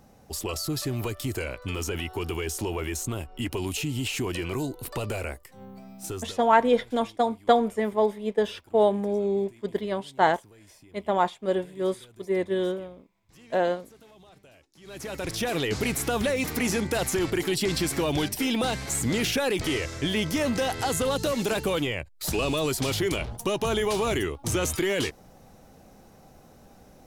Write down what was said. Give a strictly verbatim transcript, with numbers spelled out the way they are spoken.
С лососем Вакита. Назови кодовое слово «весна» и получи еще один ролл в подарок. Sozda... São áreas que não estão tão desenvolvidas como poderiam estar. Então acho maravilhoso poder... Uh, uh... Кинотеатр Чарли представляет презентацию приключенческого мультфильма «Смешарики. Легенда о золотом драконе». Сломалась машина, попали в аварию, застряли.